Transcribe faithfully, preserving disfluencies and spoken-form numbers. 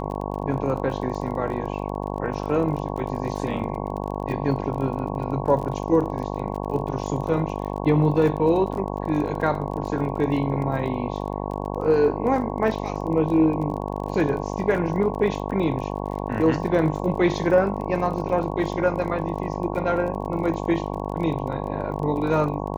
dentro da pesca existem várias, vários ramos, e depois existem, Sim. dentro de, de, do próprio desporto, existem outros sub-ramos, e eu mudei para outro que acaba por ser um bocadinho mais, uh, não é mais fácil, mas, uh, ou seja, se tivermos mil peixes pequeninos, uhum. ou se tivermos um peixe grande, e andarmos atrás do peixe grande é mais difícil do que andar no meio dos peixes pequeninos, não é? A probabilidade